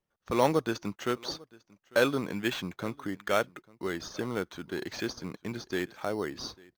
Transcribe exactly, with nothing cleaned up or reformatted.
For longer distance trips, Alden envisioned concrete guideways similar to the existing interstate highways.